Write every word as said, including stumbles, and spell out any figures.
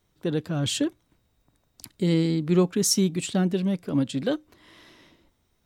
karşı e, bürokrasiyi güçlendirmek amacıyla